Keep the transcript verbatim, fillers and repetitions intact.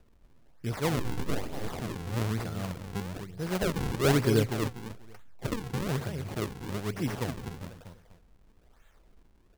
有时候我想要，但是我会觉得，我看以后我自己动。